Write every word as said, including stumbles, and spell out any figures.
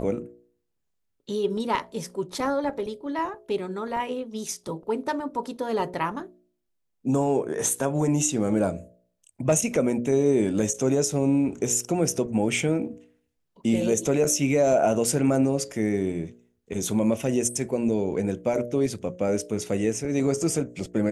¿Cuál? Eh, mira, he escuchado la película, pero no la he visto. Cuéntame un poquito de la trama. No, está buenísima, mira. Básicamente la historia son, es como stop motion Ok, y la historia sigue a, a dos hermanos que eh, su mamá fallece cuando en el parto y su papá después fallece. Digo, esto es el- los primeros